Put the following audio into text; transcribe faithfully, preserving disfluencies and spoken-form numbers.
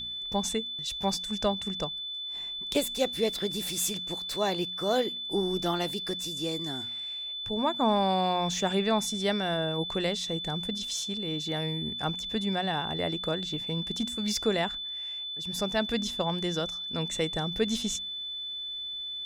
penser. Je pense tout le temps, tout le temps. Qu'est-ce qui a pu être difficile pour toi à l'école ou dans la vie quotidienne ? Pour moi, quand je suis arrivée en sixième euh, au collège, ça a été un peu difficile et j'ai eu un petit peu du mal à aller à l'école. J'ai fait une petite phobie scolaire. Je me sentais un peu différente des autres, donc ça a été un peu difficile.